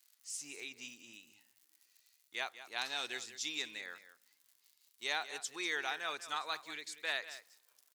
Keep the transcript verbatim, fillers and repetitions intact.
C A D E. Yep, yeah, I know. There's a G in there. Yeah, it's weird. I know. It's not like you would expect.